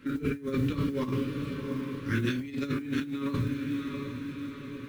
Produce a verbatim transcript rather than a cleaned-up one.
البر والتقوى. عن أبي ذر أن